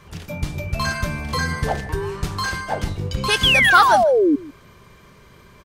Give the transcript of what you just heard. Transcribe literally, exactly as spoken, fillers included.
Pick the pop-up.